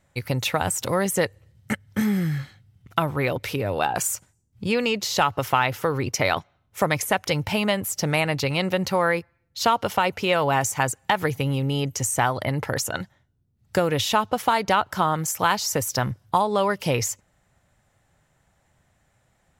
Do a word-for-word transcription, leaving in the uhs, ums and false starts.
you can trust, or is it a real P O S? You need Shopify for retail. From accepting payments to managing inventory, Shopify P O S has everything you need to sell in person. Go to shopify.com slash system, all lowercase.